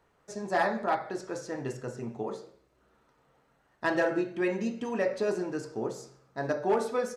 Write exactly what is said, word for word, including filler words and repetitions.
Since I am practice question discussing course, and there will be twenty-two lectures in this course, and the course will